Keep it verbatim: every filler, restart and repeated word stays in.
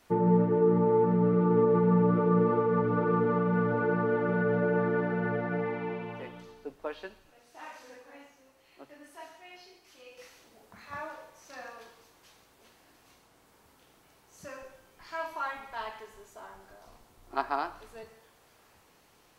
Okay, the question? Let's answer the question. Okay. So the separation case, how, so, so how far back does this arm go? Uh-huh. Is it